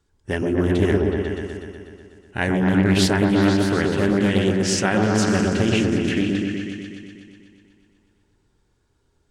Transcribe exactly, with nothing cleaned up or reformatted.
Then we went in. I remember signing up for a ten-day silence meditation retreat.